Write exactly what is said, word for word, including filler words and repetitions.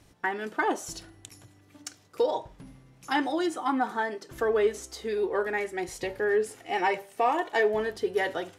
I'm impressed. Cool. I'm always on the hunt for ways to organize my stickers, and I thought I wanted to get like